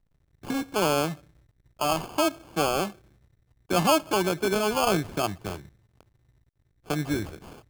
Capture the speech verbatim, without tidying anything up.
people are hopeful, they're hopeful that they're going to learn something from Jesus.